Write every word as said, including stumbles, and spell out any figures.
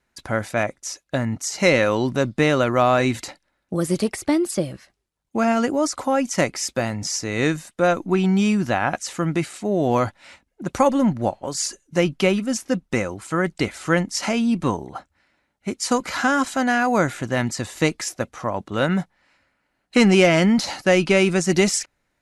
perfect until the bill arrived. Was it expensive? Well, it was quite expensive, but we knew that from before. The problem was they gave us the bill for a different table. It took half an hour for them to fix the problem. In the end, they gave us a discount.